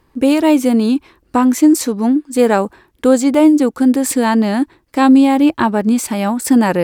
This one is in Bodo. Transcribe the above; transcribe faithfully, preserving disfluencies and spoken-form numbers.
बे रायजोनि बांसिन सुबुं, जेराव द'जिदाइन जौखोन्दोसोआनो गामियारि आबादनि सायाव सोनारो।